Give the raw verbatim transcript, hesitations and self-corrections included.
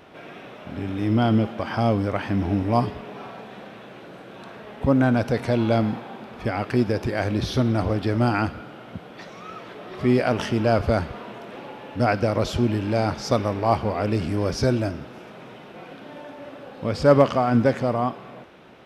للإمام الطحاوي رحمه الله. كنا نتكلم في عقيدة أهل السنة والجماعة في الخلافة بعد رسول الله صلى الله عليه وسلم، وسبق أن ذكر